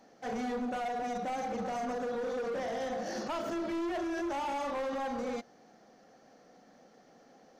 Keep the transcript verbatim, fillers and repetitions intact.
किता किता मजबूत है हस्बी अल्लाह व नी